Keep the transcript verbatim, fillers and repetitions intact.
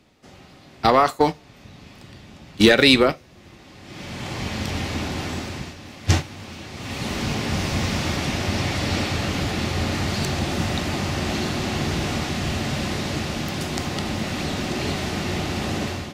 abajo y arriba.